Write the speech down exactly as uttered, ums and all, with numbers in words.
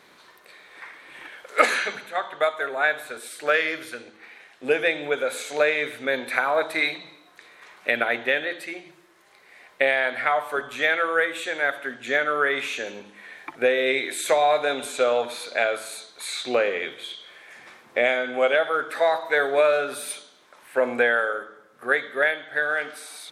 We talked about their lives as slaves and living with a slave mentality and identity, and how for generation after generation they saw themselves as slaves. And whatever talk there was from their great-grandparents